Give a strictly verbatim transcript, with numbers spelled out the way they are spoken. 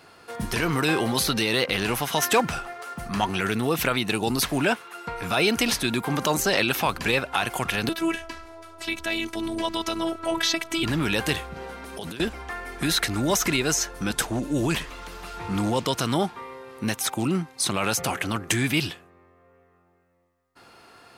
Drømmer du om å studere eller å få fast jobb? Mangler du noe fra videregående skole? Veien til studiekompetanse eller fagbrev er kortere enn du tror. Klikk deg inn på noa punktum no og sjekk dine muligheter. Og du, husk NOA skrives med to ord. noa punktum no, nettskolen som lar deg starte når du vil.